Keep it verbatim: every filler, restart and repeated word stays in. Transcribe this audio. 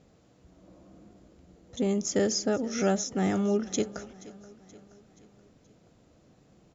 принцесса ужасная мультик